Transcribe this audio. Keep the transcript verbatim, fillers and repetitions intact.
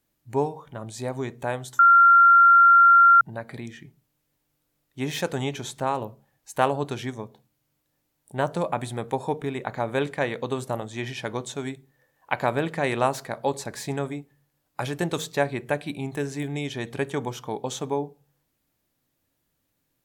Boh nám zjavuje tajomstvo na kríži. Ježiša to niečo stálo, stálo ho to život. Na to, aby sme pochopili, aká veľká je odovzdanosť Ježiša k Otcovi, aká veľká je láska Otca k Synovi a že tento vzťah je taký intenzívny, že je treťou božskou osobou,